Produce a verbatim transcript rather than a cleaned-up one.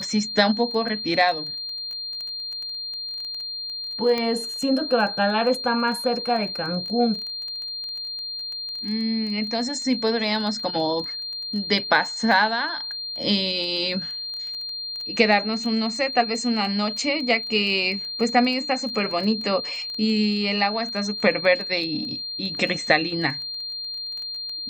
sí está un poco retirado. Pues siento que Bacalar está más cerca de Cancún. Mm, entonces sí podríamos como de pasada eh, y quedarnos un, no sé, tal vez una noche, ya que pues también está súper bonito y el agua está súper verde y, y cristalina.